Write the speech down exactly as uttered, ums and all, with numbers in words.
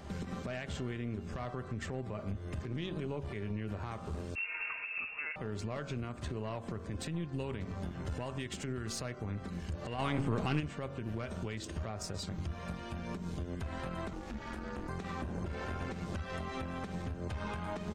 by actuating the proper control button conveniently located near the hopper. It is large enough to allow for continued loading while the extruder is cycling, allowing for uninterrupted wet waste processing.